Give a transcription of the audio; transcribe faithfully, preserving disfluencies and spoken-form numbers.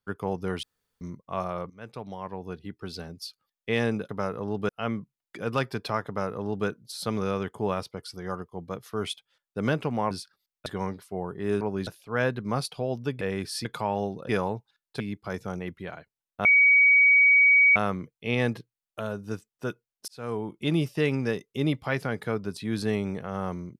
article, there's a mental model that he presents, and about a little bit, I'm, I'd like to talk about a little bit some of the other cool aspects of the article. But first, the mental model is going for is a thread must hold the a call skill to the Python A P I. Uh, um, and uh, the the so anything that any Python code that's using um,